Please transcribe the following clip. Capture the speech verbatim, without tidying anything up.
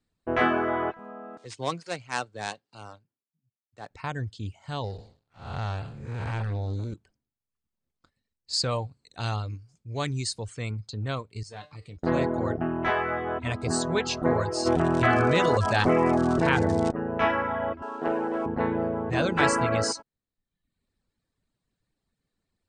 As long as I have that uh, that pattern key held, uh, I don't know, loop. So um, one useful thing to note is that I can play a chord, and I can switch chords in the middle of that pattern. The other nice thing is